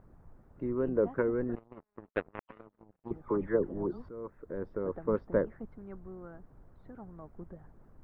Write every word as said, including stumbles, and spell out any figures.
Given the current technology, project would serve as a first step.